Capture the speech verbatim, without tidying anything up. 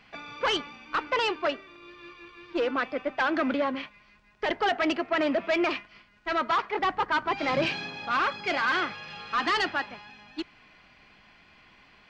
போய், அத்தனையும் போய். ஏமாற்றத்தை தாங்க முடியாம தற்கொலை பண்ணிக்க போன இந்த பெண்ணை நம்ம பாஸ்கர் தாப்பா காப்பாத்தினாரு. பாஸ்கரா? அதான் நான் பார்த்தேன்.